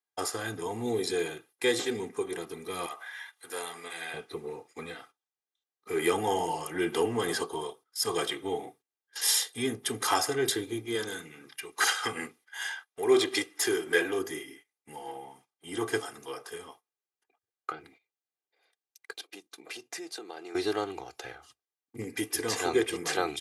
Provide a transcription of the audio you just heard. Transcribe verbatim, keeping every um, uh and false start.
가사에 너무 이제 깨진 문법이라든가 그다음에 또 뭐 뭐냐 그 영어를 너무 많이 섞어 써 가지고 이게 좀 가사를 즐기기에는 쪼끔 오로지 비트, 멜로디 뭐 이렇게 가는 것 같아요. 약간 그쵸. 비트 비트에 좀 많이 의존하는 것 같아요. 음 비트랑 비트랑 훅에 좀 많이 비트랑